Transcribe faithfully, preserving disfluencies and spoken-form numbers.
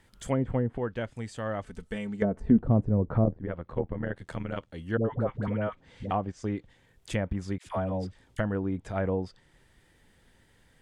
twenty twenty-four definitely started off with a bang. We got two Continental Cups. We have a Copa America coming up, a Euro Cup coming up, obviously Champions League finals, Premier League titles.